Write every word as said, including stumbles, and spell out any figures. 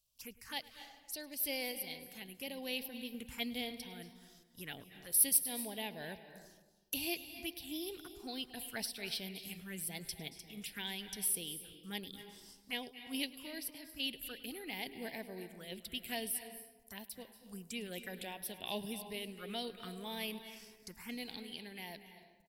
could cut services and kind of get away from being dependent on, you know, the system, whatever, it became a point of frustration and resentment in trying to save money. Now, we of course have paid for internet wherever we've lived because that's what we do. Like, our jobs have always been remote, online, dependent on the internet.